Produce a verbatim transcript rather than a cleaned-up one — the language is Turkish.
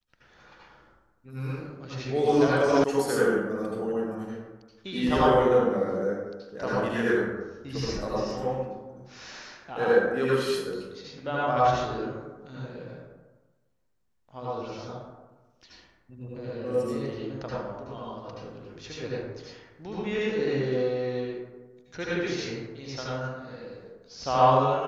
Hı hı. O Aşevi Olur falan çok severim ben zaten oynamayı. iyi İyi de tamam. oynarım herhalde. Yani Tamam. bilirim. İyi. Çok iyi anlatmam ama. Ya, Evet, yapıştır. şimdi ben başlıyorum. Ee, hazırsan. Hı hı. Ee, ne Hazırım. diyeyim? Tamam. Bunu anlatabilirim. Şimdi bu bir ee, kötü bir şey. İnsanın ee, sağlığını